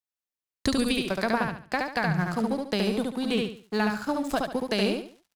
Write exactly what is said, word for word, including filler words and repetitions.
Thưa quý vị và các bạn, các cảng hàng không quốc tế được quy định là không phận quốc tế.